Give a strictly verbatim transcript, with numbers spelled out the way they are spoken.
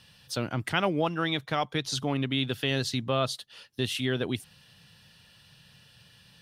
So I'm kind of wondering if Kyle Pitts is going to be the fantasy bust this year that we